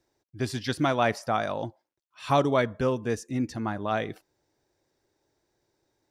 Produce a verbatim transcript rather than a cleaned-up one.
This is just my lifestyle. How do I build this into my life?